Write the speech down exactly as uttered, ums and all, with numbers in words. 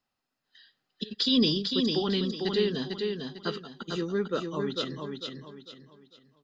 Ikene was born in Kaduna, of Yoruba origin.